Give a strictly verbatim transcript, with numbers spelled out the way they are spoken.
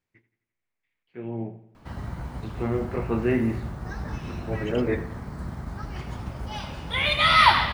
que eu estou para fazer isso. Vou ler.